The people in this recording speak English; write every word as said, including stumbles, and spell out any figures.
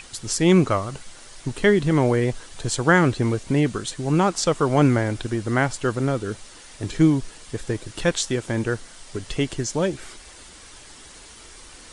was the same God who carried him away to surround him with neighbors who will not suffer one man to be the master of another, and who, if they could catch the offender, would take his life.